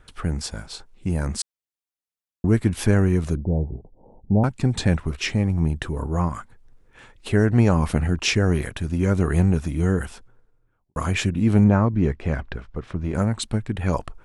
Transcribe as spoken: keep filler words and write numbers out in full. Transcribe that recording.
Princess, he answered. Wicked fairy of the desert, not content with chaining me to a rock, carried me off in her chariot to the other end of the earth, where I should even now be a captive but for the unexpected help